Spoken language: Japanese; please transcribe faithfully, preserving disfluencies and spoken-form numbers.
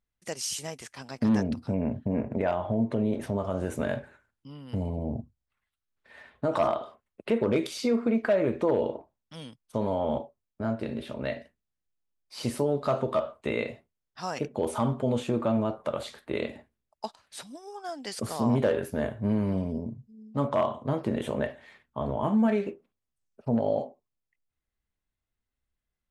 たりしないです、考えうん、う方とか。ん、うん。いや、本当にそんな感じですね。うん。うん。なんか、結構歴史を振り返ると、うん。その、なんて言うんでしょうね。思想家とかって、はい。結構散歩の習慣があったらしくて、あ、そうなんですそうみか。たいですね。ううん。ん。なんか、なんて言うんでしょうね。あの、あんまり、その、